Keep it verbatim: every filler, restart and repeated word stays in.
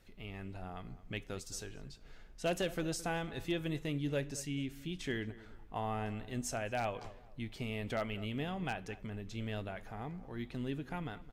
and um, make those decisions. So that's it for this time. If you have anything you'd like to see featured on Inside Out, you can drop me an email, matt dickman at gmail dot com, or you can leave a comment.